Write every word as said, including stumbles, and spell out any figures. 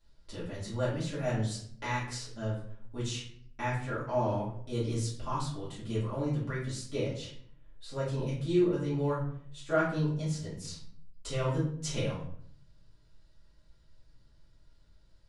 to eventually let Mister Adams acts of which, after all, it is possible to give only the briefest sketch, selecting a few of the more striking incidents. Tell the tale.